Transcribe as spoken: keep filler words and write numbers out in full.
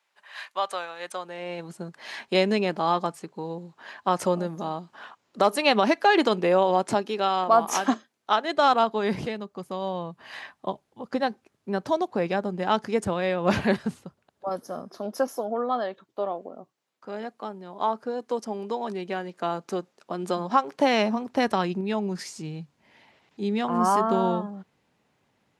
맞아요. 예전에 무슨 예능에 나와 가지고 아 저는 맞아. 막 나중에 막 헷갈리던데요. 막 자기가 막 "아니 맞아. 아니다."라고 얘기해 놓고서 어 뭐 그냥 그냥 터 놓고 얘기하던데 "아 그게 저예요." 막 이러면서. 맞아. 정체성 혼란을 겪더라고요. 그러니깐요. 아 그 또 정동원 얘기하니까 저 완전 황태 황태자 이명웅 씨. 이명웅 씨도 아.